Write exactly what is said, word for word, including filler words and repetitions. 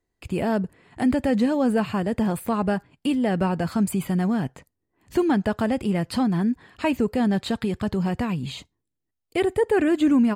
اكتئاب أن تتجاوز حالتها الصعبة إلا بعد خمس سنوات، ثم انتقلت إلى تشونان حيث كانت شقيقتها تعيش. ارتدى الرجل